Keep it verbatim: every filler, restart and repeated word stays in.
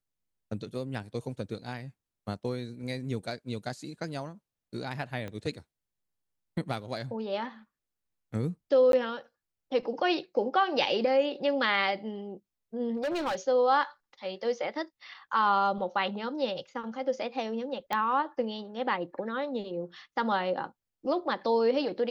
Thần tượng trong âm nhạc thì tôi không thần tượng ai ấy. Mà tôi nghe nhiều ca nhiều ca sĩ khác nhau lắm. Cứ ai hát hay là tôi thích à. Bà có vậy không? Ủa vậy á? Ừ. Tôi hả? Thì cũng có cũng có vậy đi, nhưng mà ừm, giống như hồi xưa á thì tôi sẽ thích ờ, một vài nhóm nhạc, xong cái tôi sẽ theo nhóm nhạc đó, tôi nghe những cái bài của nó nhiều, xong rồi ờ, lúc mà tôi ví dụ tôi đi